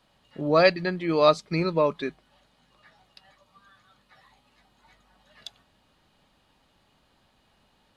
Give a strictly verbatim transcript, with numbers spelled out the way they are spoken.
Why didn't you ask Neil about it?